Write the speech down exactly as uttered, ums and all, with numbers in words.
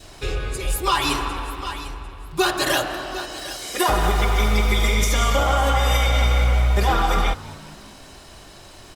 smile बदरक Ram ji की निकली सवारी राम जी